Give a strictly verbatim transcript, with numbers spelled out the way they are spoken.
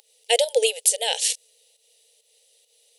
I don't believe it's enough.